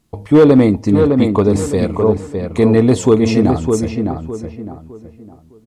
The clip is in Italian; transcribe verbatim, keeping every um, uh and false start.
più elementi nel picco del ferro che nelle sue vicinanze.